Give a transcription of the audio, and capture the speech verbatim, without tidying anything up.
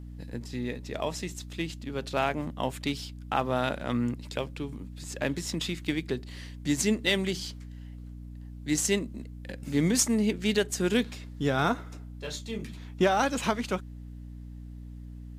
die, die Aufsichtspflicht übertragen auf dich, aber ähm, ich glaube, du bist ein bisschen schief gewickelt. Wir sind nämlich, wir sind, wir müssen wieder zurück. Ja. Das stimmt. Ja, das habe ich doch